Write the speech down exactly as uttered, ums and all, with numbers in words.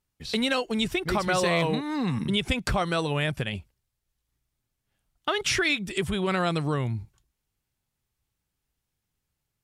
And you know, when you think Makes Carmelo, say, hmm. when you think Carmelo Anthony, I'm intrigued if we went around the room.